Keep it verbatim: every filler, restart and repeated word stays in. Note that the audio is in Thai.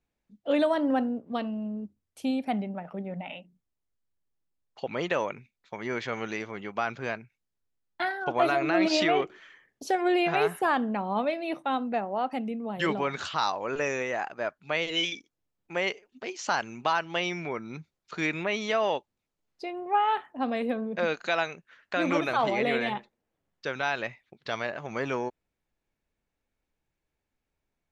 เอ้ยแล้ววันวันวันที่แผ่นดินไหวคุณอยู่ไหนผมไม่โดนผมอยู่ชลบุรีผมอยู่บ้านเพื่อนอ้าวผมกำลังแต่ชลบุนั่งชิลรีไม่ชลบุรีไม่ฮะสั่นหนอไม่มีความแบบว่าแผ่นดินไหวหรออยู่บนเขาเลยอ่ะแบบไม่ได้ไม่ไม่สั่นบ้านไม่หมุนพื้นไม่โยกจริงว่าทำไมเธอเออกำลังกำลังดูหนังอยู่บนเขาผีกันอยู่เลยอะไรเนี่ยจำได้เลยผมจำไม่ผมไม่รู้